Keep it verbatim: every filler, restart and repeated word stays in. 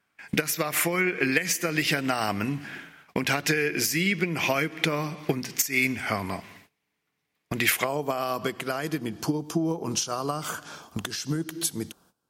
Das war voll lästerlicher Namen und hatte sieben Häupter und zehn Hörner. Und die Frau war bekleidet mit Purpur und Scharlach und geschmückt mit